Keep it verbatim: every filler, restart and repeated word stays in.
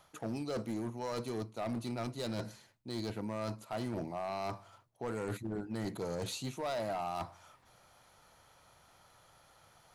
虫子，比如说就咱们经常见的那个什么蚕蛹啊，或者是那个蟋蟀啊。